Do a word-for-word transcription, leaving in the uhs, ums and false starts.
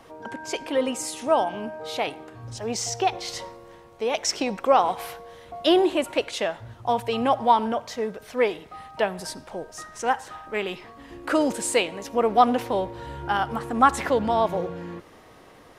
a particularly strong shape. So he's sketched the x-cubed graph in his picture of the not one, not two, but three domes of Saint Paul's. So that's really cool to see, and it's what a wonderful uh, mathematical marvel.